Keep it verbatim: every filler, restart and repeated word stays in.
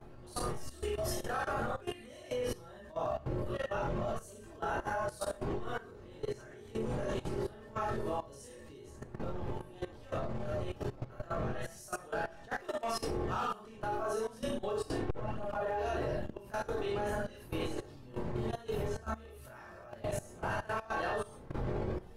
Só que se você considerar pra não perder isso, né? Ó, eu vou levar a bola assim pro lado, tá? Só empurrando, beleza? Aí muita gente vai empurrar de volta, certeza. Então eu vou vir aqui, ó, pra trabalhar esse samurai. Já que eu posso empurrar, vou tentar fazer uns remotes, né? Pra trabalhar a galera. Vou ficar também mais na defesa aqui, meu. Porque a defesa tá meio fraca, parece. Pra atrapalhar os